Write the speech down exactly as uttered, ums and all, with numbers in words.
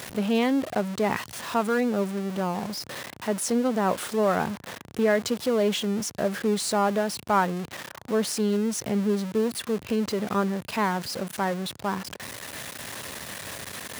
The hand of death, hovering over the dolls, had singled out Flora, the articulations of whose sawdust body were seams and whose boots were painted on her calves of fibrous plaster.